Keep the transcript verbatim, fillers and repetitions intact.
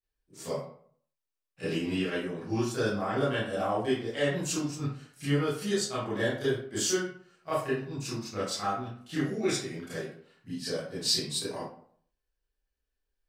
For alene i Region Hovedstaden mangler man at afvikle atten tusind fire hundrede og firs ambulante besøg og femten tusind og tretten kirurgiske indgreb, viser den seneste om.